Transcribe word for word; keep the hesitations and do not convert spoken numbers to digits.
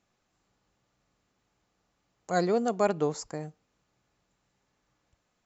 алена бардовская